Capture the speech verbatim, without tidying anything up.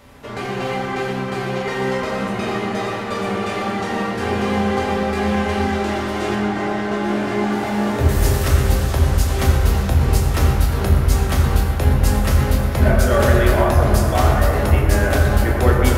That's a really awesome spot in the Newport Beach